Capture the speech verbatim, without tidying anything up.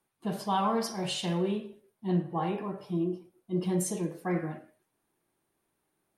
The flowers are showy and white or pink and considered fragrant.